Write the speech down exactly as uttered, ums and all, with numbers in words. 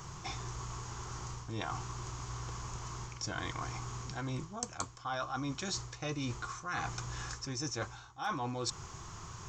Yeah. So anyway, I mean, what a pile. I mean, just petty crap. So he sits there. I'm almost